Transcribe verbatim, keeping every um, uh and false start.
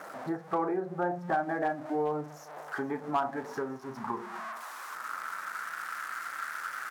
It is produced by Standard and Poor's Credit Market Services Group.